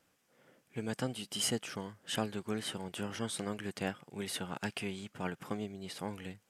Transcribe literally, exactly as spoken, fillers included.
Le matin du dix-sept juin, Charles de Gaulle se rend d'urgence en Angleterre, où il sera accueilli par le Premier ministre anglais.